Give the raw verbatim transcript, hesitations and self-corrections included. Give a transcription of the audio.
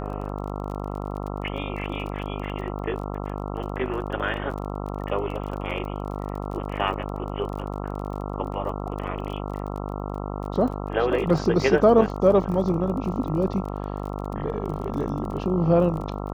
في في في في ستات ممكن وانت معاها تكون نفسك عادي وتساعدك وتزقك وتكبرك وتعليك، صح؟ لو لقيت بس بس تعرف تعرف معظم اللي انا بشوفه دلوقتي بشوفه فعلا